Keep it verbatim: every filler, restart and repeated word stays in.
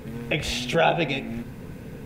extravagant